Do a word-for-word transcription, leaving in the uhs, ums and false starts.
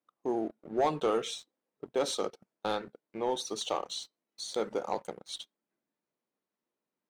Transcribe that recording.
who wanders the desert and knows the stars," said the alchemist.